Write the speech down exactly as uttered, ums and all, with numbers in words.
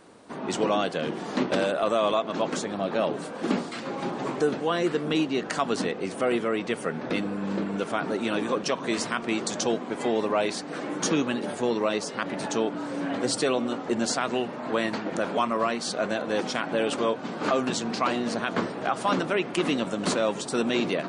is what I do, uh, although I like my boxing and my golf. The way the media covers it is very, very different in the fact that, you know, you've got jockeys happy to talk before the race, two minutes before the race, happy to talk. They're still on the, in the saddle when they've won a race, and they're, they're chat there as well. Owners and trainers are happy. I find them very giving of themselves to the media.